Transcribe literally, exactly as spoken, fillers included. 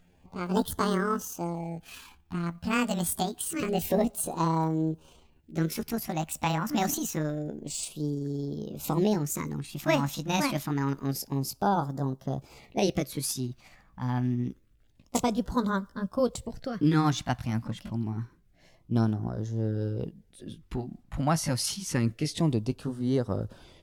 par l'expérience, euh, par plein de mistakes, plein de fautes. Euh, donc surtout sur l'expérience, mais aussi sur, je suis formée en ça, donc je suis formée oui. en fitness, ouais. je suis formée en, en, en sport, donc euh, là il n'y a pas de souci. Euh, T'as pas dû prendre un, un coach pour toi? Non, j'ai pas pris un coach okay. pour moi. Non, non, je, pour, pour moi c'est aussi c'est une question de découvrir euh,